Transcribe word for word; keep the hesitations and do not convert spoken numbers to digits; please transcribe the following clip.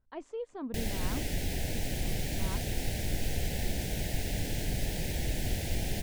I see somebody now.